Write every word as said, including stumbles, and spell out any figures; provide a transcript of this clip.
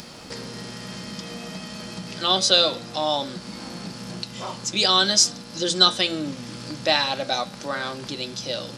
And also, um, to be honest, there's nothing bad about Brown getting killed.